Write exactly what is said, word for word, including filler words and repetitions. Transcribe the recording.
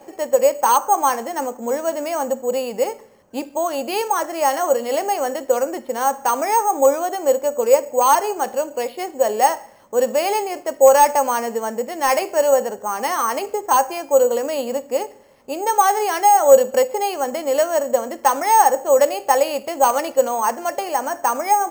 அழுத்தத்துடைய தாக்கமானது நமக்கு முழுவதுமே வந்து புரியுது. இப்போ இதே மாதிரியான ஒரு நிலைமை வந்து தொடர்ந்துச்சுன்னா தமிழகம் முழுவதும் இருக்கக்கூடிய குவாரி மற்றும் கிரஷர்ஸ்கள்ல ஒரு வேலை நிறுத்த போராட்டமானது வந்துட்டு நடைபெறுவதற்கான அனைத்து சாத்தியக்கூறுகளுமே இருக்கு. இந்த மாதிரியான ஒரு பிரச்சனை வந்து நிலவரதை வந்து தமிழக அரசு உடனே தலையிட்டு கவனிக்கணும். அது மட்டும் இல்லாம தமிழகம்